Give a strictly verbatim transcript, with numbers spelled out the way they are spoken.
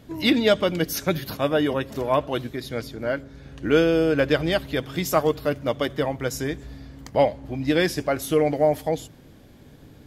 Il n'y a pas de médecin du travail au rectorat pour l'éducation nationale. Le, la dernière qui a pris sa retraite n'a pas été remplacée. Bon, vous me direz, c'est pas le seul endroit en France